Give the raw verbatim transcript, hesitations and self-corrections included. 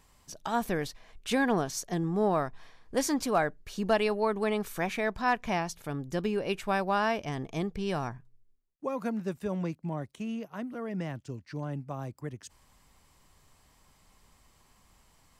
authors, journalists, and more. Listen to our Peabody Award-winning Fresh Air podcast from W H Y Y and N P R. Welcome to the Film Week Marquee. I'm Larry Mantle, joined by critics